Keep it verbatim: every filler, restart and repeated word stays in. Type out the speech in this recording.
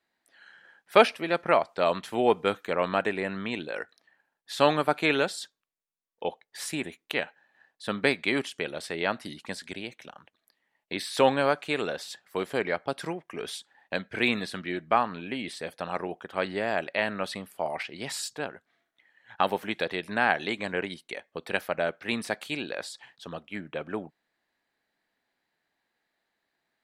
Först vill jag prata om två böcker av Madeleine Miller, Song of Achilles och Circe, som bägge utspelar sig i antikens Grekland. I Song of Achilles får vi följa Patroclus, en prins som blir bannlys efter att han råkat ha ihjäl en av sin fars gäster. Han får flytta till ett närliggande rike och träffa där prins Achilles som har gudablod.